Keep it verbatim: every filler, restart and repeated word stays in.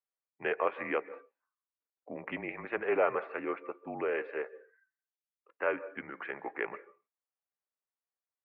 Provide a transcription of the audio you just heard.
Ne asiat kunkin ihmisen elämässä, joista tulee se täyttymyksen kokemus.